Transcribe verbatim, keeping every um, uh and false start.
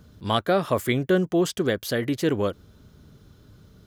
म्हाका Huffington post वॅबसायटीचेर व्हर